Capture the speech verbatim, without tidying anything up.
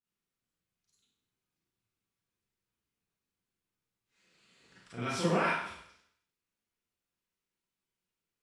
And that's a wrap.